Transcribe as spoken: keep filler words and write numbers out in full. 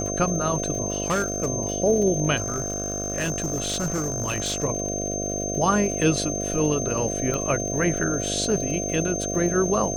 come now to the heart of the whole matter and to the center of my struggle. Why isn't Philadelphia a greater city in its greater wealth?